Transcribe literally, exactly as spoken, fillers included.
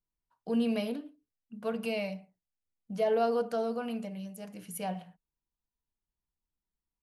Un email, porque ya lo hago todo con la inteligencia artificial.